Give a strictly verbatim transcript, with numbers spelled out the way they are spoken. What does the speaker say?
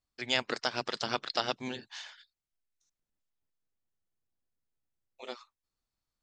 Akhirnya bertahap, bertahap, bertahap. Udah